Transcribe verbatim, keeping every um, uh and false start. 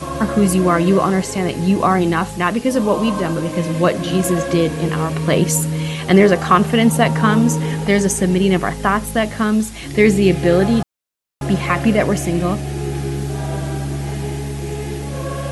for who you are, you will understand that you are enough, not because of what we've done, but because of what Jesus did in our place. And there's a confidence that comes. There's a submitting of our thoughts that comes. There's the ability to be happy that we're single.